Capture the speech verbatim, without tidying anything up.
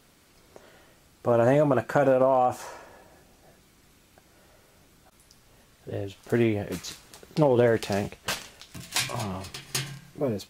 But I think I'm going to cut it off. It's pretty, it's an old air tank. Um, but it's